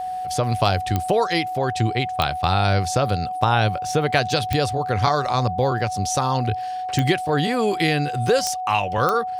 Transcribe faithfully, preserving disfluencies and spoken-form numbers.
seven five two, four eight four two, eight five five seven five. Civic got Just P S working hard on the board. We got some sound to get for you in this hour.